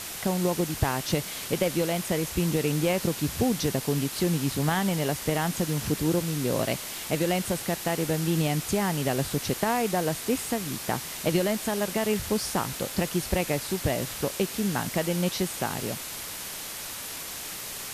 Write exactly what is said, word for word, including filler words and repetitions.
un luogo di pace ed è violenza respingere indietro chi fugge da condizioni disumane nella speranza di un futuro migliore. È violenza scartare bambini e anziani dalla società e dalla stessa vita. È violenza allargare il fossato tra chi spreca il superfluo e chi manca del necessario.